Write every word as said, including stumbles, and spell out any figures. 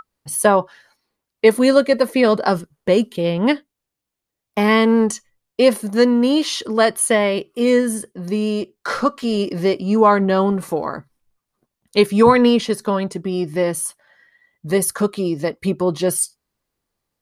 So if we look at the field of baking, and if the niche, let's say, is the cookie that you are known for, if your niche is going to be this, this cookie that people just